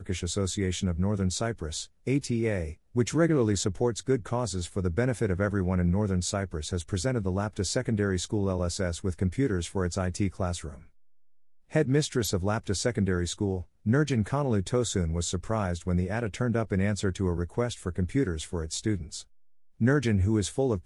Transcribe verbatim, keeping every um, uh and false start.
Turkish Association of Northern Cyprus, A T A, which regularly supports good causes for the benefit of everyone in Northern Cyprus, has presented the Lapta Secondary School L S S with computers for its I T classroom. Headmistress of Lapta Secondary School, Nurcan Kanalu Tosun, was surprised when the A T A turned up in answer to a request for computers for its students. Nurcan, who is full of